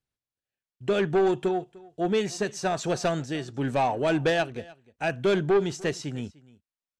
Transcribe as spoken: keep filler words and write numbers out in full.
Dolbo-Auto, au mille sept cent soixante-dix boulevard Walberg, à Dolbeau-Mistassini.